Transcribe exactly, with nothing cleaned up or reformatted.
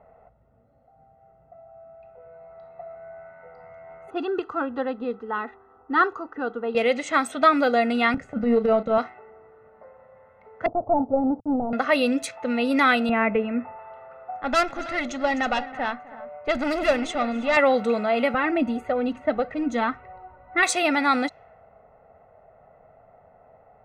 Serin bir koridora girdiler. Nem kokuyordu ve yere düşen su damlalarının yankısı duyuluyordu. Katakompların içinden daha yeni çıktım ve yine aynı yerdeyim. Adam kurtarıcılarına baktı. Cadının görünüşü onun diğer olduğunu ele vermediyse Onyx'e bakınca her şey hemen anlaşıldı.